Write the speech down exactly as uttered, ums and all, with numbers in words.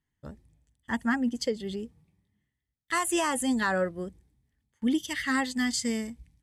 حتما میگی چجوری؟ قضیه از این قرار بود پولی که خرج نشه